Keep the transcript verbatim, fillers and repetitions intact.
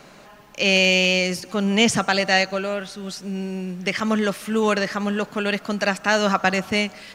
Eh, con esa paleta de color, sus, dejamos los flúor, dejamos los colores contrastados, aparece